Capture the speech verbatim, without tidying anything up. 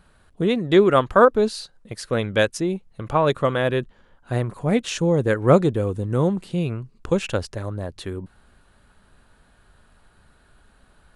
"We didn't do it on purpose," exclaimed Betsy, and Polychrome added, "I am quite sure that Ruggedo, the Gnome King, pushed us down that tube."